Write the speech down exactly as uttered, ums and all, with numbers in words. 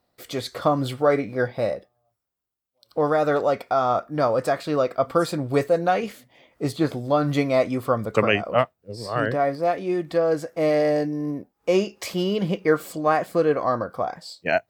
just comes right at your head. Or rather, like, uh, no, it's actually like a person with a knife is just lunging at you from the Somebody, crowd. Uh, so right. He dives at you, does an eighteen hit your flat-footed armor class. Yeah,